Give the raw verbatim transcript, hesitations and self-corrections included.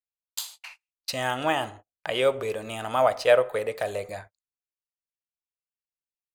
Ceng angwen aye obedo nino ma wacito kwede ka lega.